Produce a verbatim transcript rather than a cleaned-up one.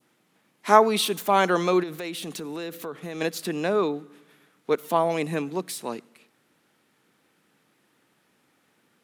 how we should find our motivation to live for him, and it's to know what following him looks like.